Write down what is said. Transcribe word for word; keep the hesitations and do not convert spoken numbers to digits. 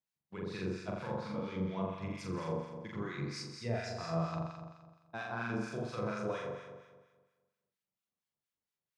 which is approximately one pizza roll degrees. Yes. Uh, and it also has like